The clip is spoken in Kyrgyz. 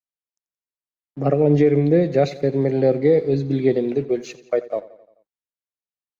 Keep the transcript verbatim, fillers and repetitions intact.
Барган жеримде жаш фермерлерге өз билгенимди бөлүшүп кайтам.